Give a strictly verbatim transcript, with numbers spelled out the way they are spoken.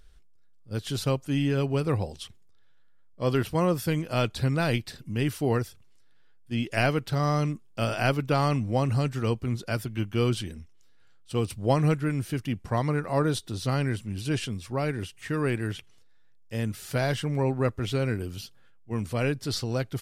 let's just hope the uh, weather holds. Oh, there's one other thing. Uh, tonight, May fourth, the Avidon, uh, Avidon one hundred opens at the Gagosian. So it's one hundred fifty prominent artists, designers, musicians, writers, curators, and fashion world representatives were invited to select a